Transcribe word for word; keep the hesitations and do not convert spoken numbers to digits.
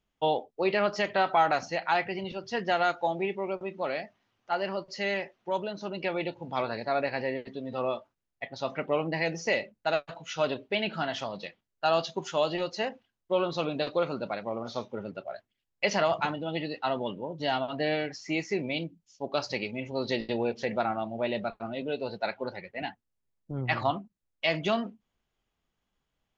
তো ওইটা হচ্ছে একটা পার্ট আছে। আরেকটা জিনিস হচ্ছে যারা কম্পিটিটিভ প্রোগ্রামিং করে তাদের হচ্ছে প্রবলেম সলভিং ক্যাপাবিলিটি খুব ভালো থাকে। তারা দেখা যায় যে তুমি ধরো একটা সফটওয়্যার প্রবলেম দেখা দিচ্ছে, তারা খুব সহজে প্যানিক হয় না সহজে, তারা হচ্ছে খুব সহজে হচ্ছে প্রবলেম সলভিংটা করে ফেলতে পারে, প্রবলেমটা সলভ করে ফেলতে পারে। এছাড়াও আমি তোমাকে যদি আরো বলবো যে আমাদের সিএসসি মেইন ফোকাসটা কি, মেইন ফোকাস হচ্ছে যে ওয়েবসাইট বানানো, মোবাইল অ্যাপ বানানো, এগুলো তো হচ্ছে তারা করে থাকে, তাই না? হুম হুম। এখন একজন